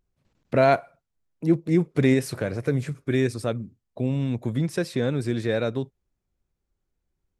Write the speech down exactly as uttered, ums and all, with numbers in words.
Pra... E o, e o preço, cara, exatamente o preço, sabe? Com, com vinte e sete anos ele já era